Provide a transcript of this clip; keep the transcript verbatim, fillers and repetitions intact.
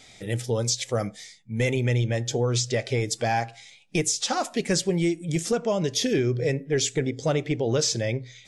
and influenced from many, many mentors decades back. It's tough because when you, you flip on the tube, and there's going to be plenty of people listening,